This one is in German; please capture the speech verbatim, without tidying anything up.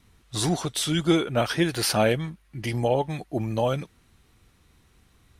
Suche Züge nach Hildesheim, die morgen um neun